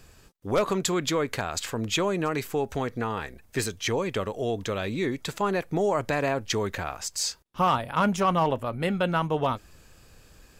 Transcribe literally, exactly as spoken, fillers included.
Welcome to a Joycast from Joy ninety-four point nine. Visit joy dot org dot a u to find out more about our Joycasts. Hi, I'm John Oliver, member number one.